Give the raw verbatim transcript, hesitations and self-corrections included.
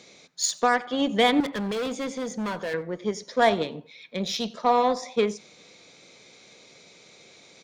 Sparky then amazes his mother with his playing, and she calls his